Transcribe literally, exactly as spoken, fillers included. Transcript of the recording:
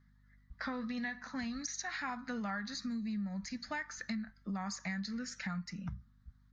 Covina claims to have the largest movie multiplex in Los Angeles County.